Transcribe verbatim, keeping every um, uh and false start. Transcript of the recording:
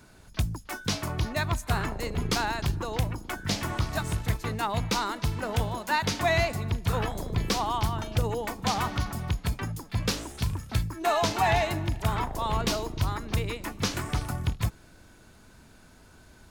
Never standing by the door, just stretching out on the floor. That way don't fall over. No way won't fall over me.